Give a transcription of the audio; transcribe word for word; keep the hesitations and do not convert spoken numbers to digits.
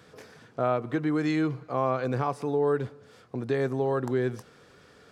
Uh, good to be with you uh, in the house of the Lord on the day of the Lord with